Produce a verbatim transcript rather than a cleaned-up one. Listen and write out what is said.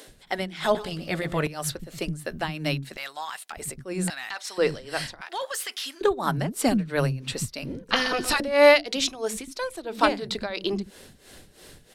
and then helping everybody else with the things that they need for their life, basically, isn't it? Absolutely, that's right. What was the Kinder one? That sounded really interesting. Um, so there are additional assistants that are funded yeah. to go into